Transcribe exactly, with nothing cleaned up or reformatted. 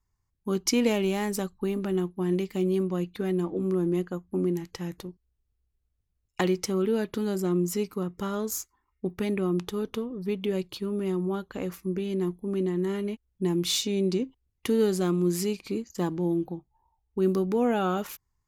Otile alianza kuimba na kuandika nyimbo akiwa na umri wa miaka kumi na tatu. Aliteuliwa tuzo za muziki wa Pulse, Upendo wa Mtoto, video ya kiume ya mwaka elfu mbili na kumi na nane na mshindi tuzo za muziki za Bongo. Wimbo bora wa